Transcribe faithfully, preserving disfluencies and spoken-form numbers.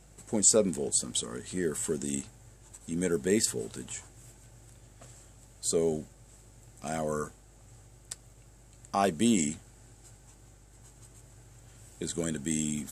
zero point seven volts, I'm sorry, here for the emitter base voltage. So our I B is going to be